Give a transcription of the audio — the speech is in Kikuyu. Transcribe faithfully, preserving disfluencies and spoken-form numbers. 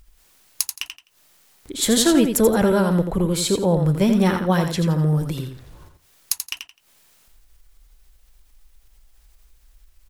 Shosho witu arugaga mukurugucio o muthenya wa Jumamothi.